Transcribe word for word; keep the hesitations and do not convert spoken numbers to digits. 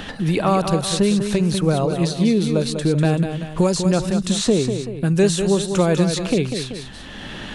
The art of saying things well is useless to a man who has nothing to say, and this was Dryden's case.